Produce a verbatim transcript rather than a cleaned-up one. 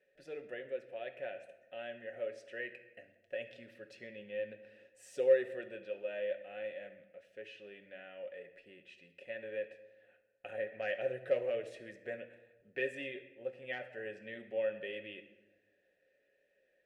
Episode of Brain Buzz Podcast. I'm your host Drake, and thank you for tuning in. Sorry for the delay. I am officially now a PhD candidate. I, my other co-host, who's been busy looking after his newborn baby,